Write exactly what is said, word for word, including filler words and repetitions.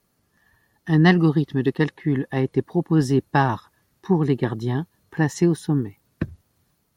Un algorithme de calcul a été proposé par pour les gardiens, placés au sommet.